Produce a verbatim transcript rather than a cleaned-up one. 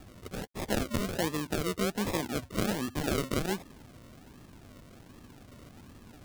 Saving thirty-three percent with Plan and